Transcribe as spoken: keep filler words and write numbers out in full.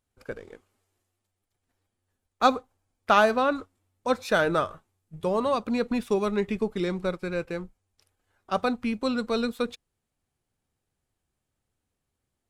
करेंगे। अब ताइवान और चाइना दोनों अपनी अपनी सोवरेनिटी को क्लेम करते रहते हैं। अपन पीपल रिपब्लिक ऑफ